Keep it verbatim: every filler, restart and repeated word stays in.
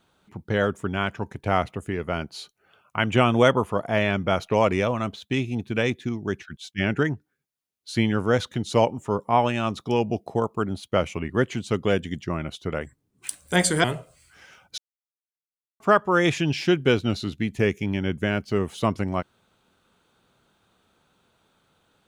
prepared for natural catastrophe events. I'm John Weber for A M Best Audio, and I'm speaking today to Richard Standring, Senior Risk Consultant for Allianz Global Corporate and Specialty. Richard, so glad you could join us today. Thanks for having me. Preparation should businesses be taking in advance of something like